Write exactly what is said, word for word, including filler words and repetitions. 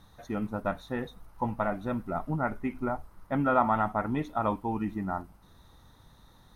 accions de tercers, com per exemple un article, hem de demanar permís a l'autor original.